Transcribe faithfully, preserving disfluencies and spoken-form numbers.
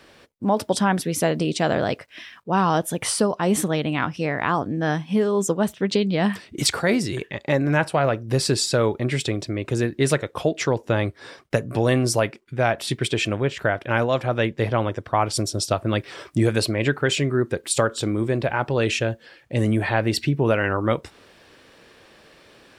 multiple times we said to each other, like, wow, it's like so isolating out here out in the hills of West Virginia. It's crazy. And that's why like this is so interesting to me, because it is like a cultural thing that blends like that superstition of witchcraft. And I loved how they, they hit on like the Protestants and stuff. And like you have this major Christian group that starts to move into Appalachia, and then you have these people that are in a remote